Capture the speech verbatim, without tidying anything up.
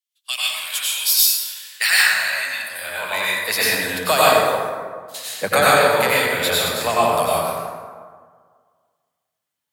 Oli esiintynyt Kaivo. Ja Kaivo kehityksessä on laulaa.